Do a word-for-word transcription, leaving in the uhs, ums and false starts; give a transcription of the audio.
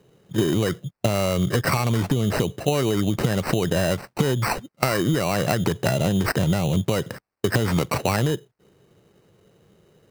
like um, economy's doing so poorly, we can't afford to have kids. Uh, you know, I, I get that. I understand that one. But because of the climate,